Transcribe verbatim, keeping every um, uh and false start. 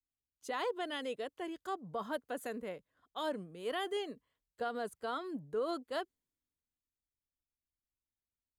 چائے بنانے کا طریقہ بہت پسند ہے اور میرا دن کم از کم دو کپ